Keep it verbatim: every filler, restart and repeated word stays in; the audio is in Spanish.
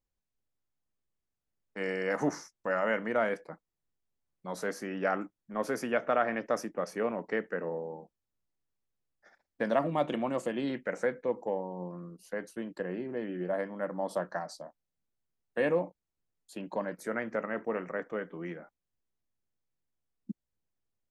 Eh, uf, pues a ver, mira esta. No sé si ya, no sé si ya estarás en esta situación o qué, pero tendrás un matrimonio feliz y perfecto con sexo increíble y vivirás en una hermosa casa, pero sin conexión a internet por el resto de tu vida.